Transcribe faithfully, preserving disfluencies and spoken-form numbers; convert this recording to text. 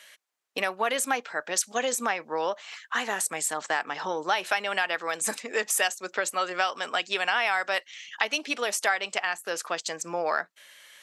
You know, what is my purpose? What is my role? I've asked myself that my whole life. I know not everyone's obsessed with personal development like you and I are, but I think people are starting to ask those questions more.